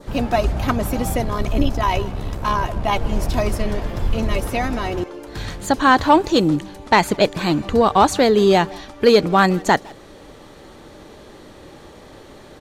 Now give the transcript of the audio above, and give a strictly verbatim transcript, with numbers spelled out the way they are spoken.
Can become a citizen on any day uh, that is chosen in those ceremonies. สภาท้องถิ่นแปดสิบเอ็ดแห่งทั่วออสเตรเลียเปลี่ยนวันจัด